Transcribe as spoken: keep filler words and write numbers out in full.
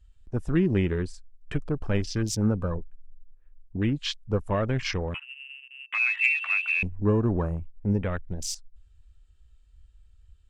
The three leaders took their places in the boat, reached the farther shore, and rowed away in the darkness.